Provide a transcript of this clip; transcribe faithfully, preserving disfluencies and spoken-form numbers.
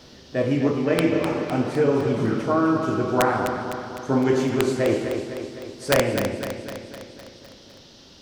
that he would labor until he returned to the ground from which he was taken, saying,